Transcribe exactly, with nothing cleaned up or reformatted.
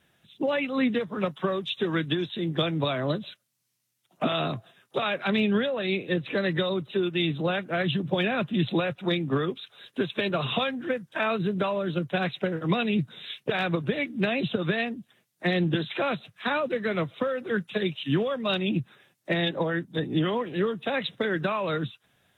slightly different approach to reducing gun violence. Uh, but, I mean, really, it's going to go to these left, as you point out, these left-wing groups to spend one hundred thousand dollars of taxpayer money to have a big, nice event and discuss how they're going to further take your money and or your, your taxpayer dollars